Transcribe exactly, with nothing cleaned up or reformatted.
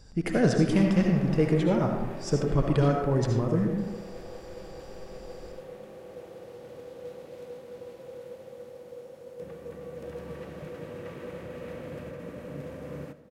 Because we can't get him to take a drop, said the puppy dog boy's mother.